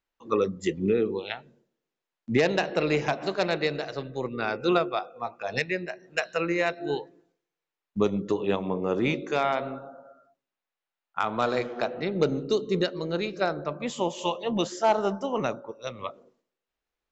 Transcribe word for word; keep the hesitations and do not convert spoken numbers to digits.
kalau jin ya. Dia tidak terlihat tuh karena dia tidak sempurna, itulah Pak. Makanya dia tidak tidak terlihat Bu. Bentuk yang mengerikan. Ah, malaikat ini bentuk tidak mengerikan, tapi sosoknya besar tentu menakutkan Pak.